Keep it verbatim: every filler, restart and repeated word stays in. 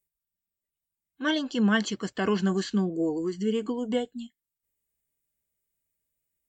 Маленький мальчик осторожно высунул голову из дверей голубятни.